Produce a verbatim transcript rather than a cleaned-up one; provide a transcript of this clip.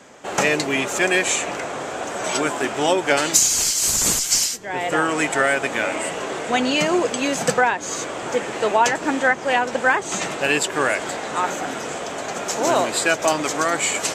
And we finish with the blow gun to, dry to thoroughly up. dry the gun. When you use the brush, did the water come directly out of the brush? That is correct. Awesome. Cool. When we step on the brush,